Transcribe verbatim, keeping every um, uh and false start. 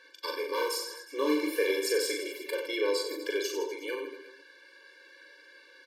Además, no hay diferencias significativas entre su opinión